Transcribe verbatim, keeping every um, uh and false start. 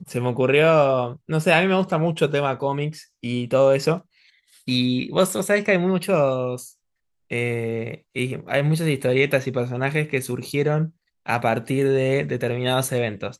se me ocurrió, no sé, a mí me gusta mucho el tema cómics y todo eso. Y vos, vos sabés que hay muchos, eh, y hay muchas historietas y personajes que surgieron a partir de determinados eventos.